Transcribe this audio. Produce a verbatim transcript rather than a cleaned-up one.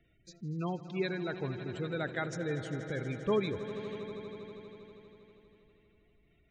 no quieren la construcción de la cárcel en su territorio.